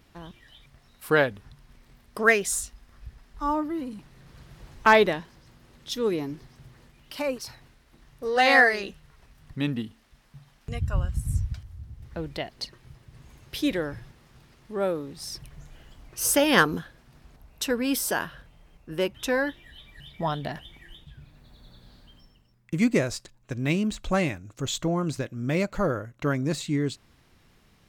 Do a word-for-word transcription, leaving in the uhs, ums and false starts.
Uh, Fred. Grace. Henri. Ida. Julian. Kate. Larry. Mindy. Nicholas. Odette. Peter. Rose. Sam. Teresa. Victor. Wanda. If you guessed the names planned for storms that may occur during this year's